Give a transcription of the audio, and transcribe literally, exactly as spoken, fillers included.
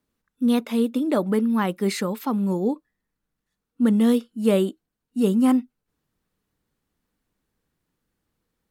nghe thấy tiếng động bên ngoài cửa sổ phòng ngủ. Mình ơi, dậy, dậy nhanh.